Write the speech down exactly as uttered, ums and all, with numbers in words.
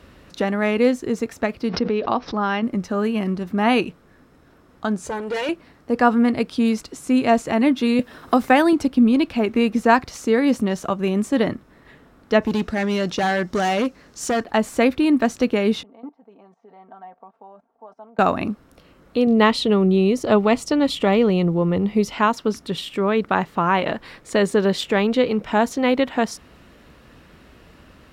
Generators is expected to be offline until the end of May. On Sunday, the government accused C S Energy of failing to communicate the exact seriousness of the incident. Deputy Premier Jared Blay said a safety investigation into the incident on April fourth was ongoing. In national news, a Western Australian woman whose house was destroyed by fire says that a stranger impersonated her